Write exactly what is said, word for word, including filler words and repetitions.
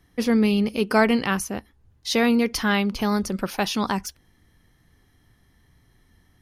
remain a garden asset, sharing their time, talents, and professional expertise.